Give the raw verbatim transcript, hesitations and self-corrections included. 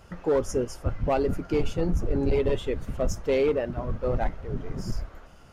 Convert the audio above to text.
Courses for qualifications in leadership, first aid and outdoor activities.